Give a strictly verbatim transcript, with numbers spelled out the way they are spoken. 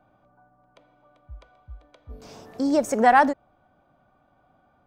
И я всегда радуюсь.